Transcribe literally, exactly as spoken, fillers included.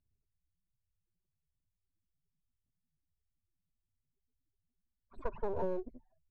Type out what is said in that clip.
شكرا أيضا.